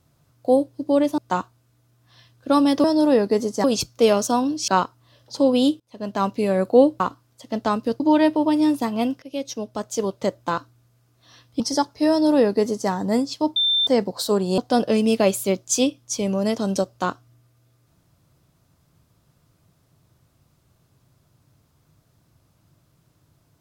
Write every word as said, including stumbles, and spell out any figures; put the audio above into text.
고 후보를 선다. 그럼에도 표현으로 여겨지지 않고 이십 대 여성 C가 소위 작은 따옴표 열고 아, 작은 따옴표 후보를 뽑은 현상은 크게 주목받지 못했다. 빙추적 표현으로 여겨지지 않은 십오 퍼센트의 목소리에 어떤 의미가 있을지 질문을 던졌다.